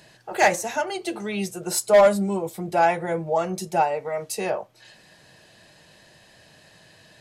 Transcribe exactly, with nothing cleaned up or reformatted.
Okay, so how many degrees did the stars move from diagram one to diagram two?